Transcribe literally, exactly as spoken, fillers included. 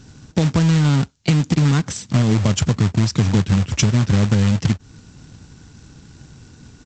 помпания М три Max. А, обаче пък ако искаш готиното черно, трябва да е М три